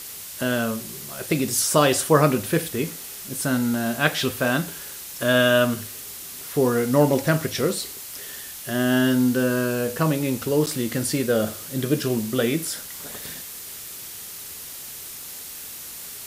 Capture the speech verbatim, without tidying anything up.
um, I think it's size four hundred fifty. It's an uh, actual fan um, for normal temperatures. And uh, coming in closely, you can see the individual blades.